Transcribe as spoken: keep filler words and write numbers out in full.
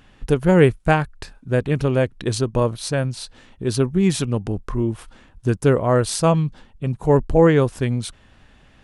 The very fact that intellect is above sense is a reasonable proof that there are some incorporeal things